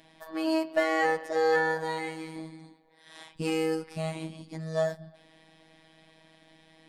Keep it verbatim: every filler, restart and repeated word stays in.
me better than you can love me.